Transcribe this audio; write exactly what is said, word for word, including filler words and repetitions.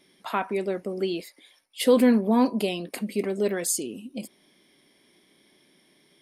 popular belief, children won't gain computer literacy if